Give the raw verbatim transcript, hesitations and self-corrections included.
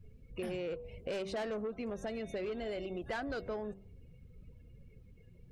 que eh, ya en los últimos años se viene delimitando todo un